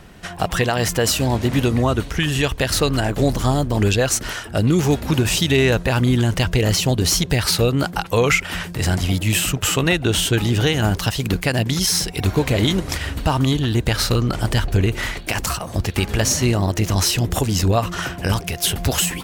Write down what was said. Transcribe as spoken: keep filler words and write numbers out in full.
Après l'arrestation en début de mois de plusieurs personnes à Gondrin dans le Gers, un nouveau coup de filet a permis l'interpellation de six personnes à Auch, des individus soupçonnés de se livrer à un trafic de cannabis et de cocaïne. Parmi les personnes interpellées, quatre ont été placées en détention provisoire. L'enquête se poursuit.